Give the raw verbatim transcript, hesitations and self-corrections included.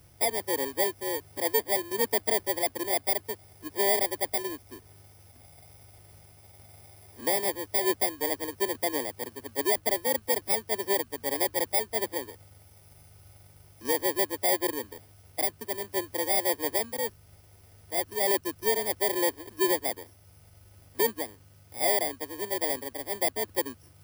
Amateur, se traduce al minuto trece de la primera parte y fuera de Cataluña. Menos está gustando la selección española, porque se podía perder por falta de suerte, pero no por falta de juego. Y eso es lo que está ocurriendo. Prácticamente entregados los hombres hacia lo que quieren hacer los yugoslavos. Bunjan, ahora en posesión del balón, retrasando a Petkovic.